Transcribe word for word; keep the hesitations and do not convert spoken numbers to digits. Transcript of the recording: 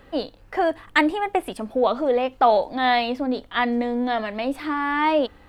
คืออันที่มันเป็นสีชมพูก็คือเลขโต๊ะไงส่วนอีกอันนึงอ่ะมันไม่ใช่